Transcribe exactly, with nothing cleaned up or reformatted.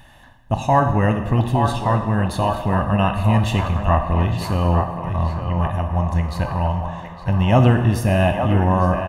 The hardware, the Pro Tools hardware and software are not handshaking properly, so um, you might have one thing set wrong. And the other is that your